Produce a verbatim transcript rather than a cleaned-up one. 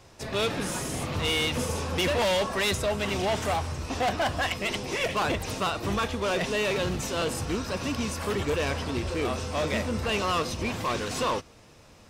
Purpose is before play so many Warcraft. but, but from actually what I play against uh, Scoops, I think he's pretty good actually too. Oh, okay. He's been playing a lot of Street Fighter, so